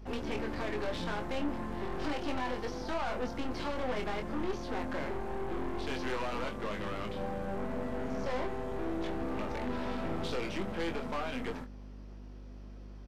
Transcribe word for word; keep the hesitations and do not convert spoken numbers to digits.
me take her car to go shopping. When I came out of the store, it was being towed away by a police wrecker. Seems to be a lot of that going around. Sir? Nothing. So did you pay the fine and get the...